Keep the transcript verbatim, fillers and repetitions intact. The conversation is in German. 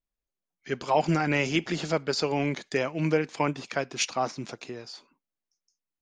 Wir brauchen eine erhebliche Verbesserung der Umweltfreundlichkeit des Straßenverkehrs.